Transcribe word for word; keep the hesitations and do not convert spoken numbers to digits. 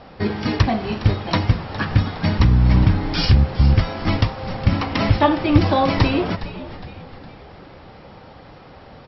Something salty.